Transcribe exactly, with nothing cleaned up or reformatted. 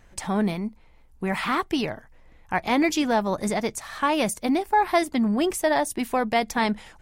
melatonin, we're happier. Our energy level is at its highest, and if our husband winks at us before bedtime,